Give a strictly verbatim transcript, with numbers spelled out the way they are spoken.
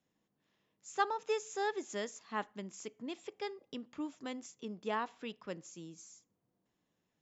Some of these services have been significant improvements in their frequencies.